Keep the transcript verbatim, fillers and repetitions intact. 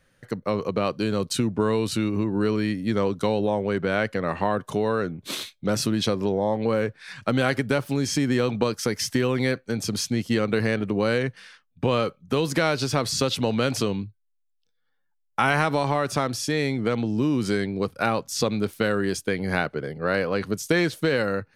about, you know, two bros who who really, you know, go a long way back and are hardcore and mess with each other the long way. I mean, I could definitely see the Young Bucks like stealing it in some sneaky, underhanded way, but those guys just have such momentum. I have a hard time seeing them losing without some nefarious thing happening, right? Like if it stays fair,